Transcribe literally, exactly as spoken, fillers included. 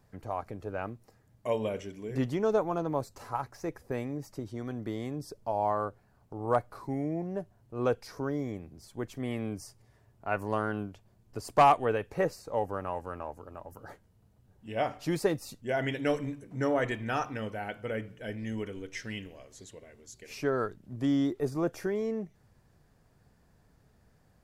I'm talking to them. Allegedly. Did you know that one of the most toxic things to human beings are raccoon latrines, which means I've learned the spot where they piss over and over and over and over. Yeah. She was saying... Yeah, I mean, no, no, I did not know that, but I, I knew what a latrine was, is what I was getting. Sure. The, is latrine...